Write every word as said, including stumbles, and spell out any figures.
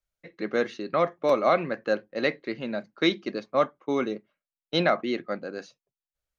Elektribörsi Nord Pool andmetel elektrihinnad kõikides Nord Pooli hinnapiirkondades.